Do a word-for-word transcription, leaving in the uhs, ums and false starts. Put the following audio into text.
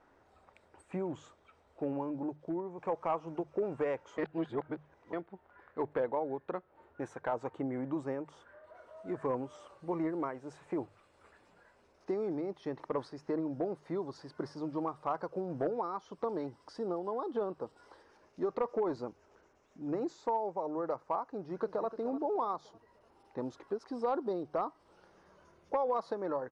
fios com um ângulo curvo, que é o caso do convexo. No seu tempo, eu pego a outra, nesse caso aqui mil e duzentos, e vamos polir mais esse fio. Tenham em mente, gente, que para vocês terem um bom fio, vocês precisam de uma faca com um bom aço também, senão não adianta. E outra coisa, nem só o valor da faca indica que ela tem um bom aço. Temos que pesquisar bem, tá? Qual aço é melhor?